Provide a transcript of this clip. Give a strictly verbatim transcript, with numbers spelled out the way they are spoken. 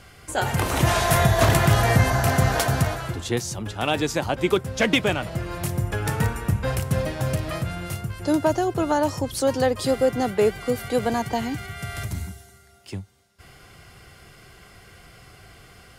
तुझे समझाना जैसे हाथी को चड्डी पहनाना। तुम्हें पता है ऊपर वाला खूबसूरत लड़कियों को इतना बेवकूफ क्यों बनाता है? क्यों?